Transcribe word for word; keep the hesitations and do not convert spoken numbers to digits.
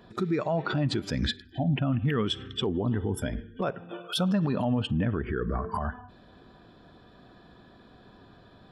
It could be all kinds of things. Hometown heroes, it's a wonderful thing. But something we almost never hear about are